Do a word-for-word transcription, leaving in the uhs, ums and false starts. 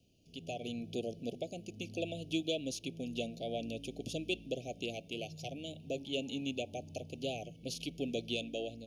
Kita ring turut merupakan titik lemah juga meskipun jangkauannya cukup sempit. Berhati-hatilah karena bagian ini dapat terkejar. Meskipun bagian bawahnya